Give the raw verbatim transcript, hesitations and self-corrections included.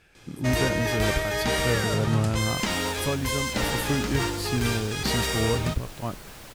uddannelse eller praktik eller hvad det nu er, han har, for ligesom at forfølge sin, sin store hiphop-drøm.